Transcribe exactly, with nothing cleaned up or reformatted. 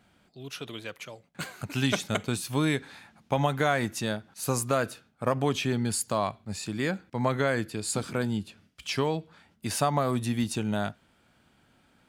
Лучшие друзья пчел. Отлично. То есть вы помогаете создать рабочие места на селе, помогаете сохранить пчел. И самое удивительное,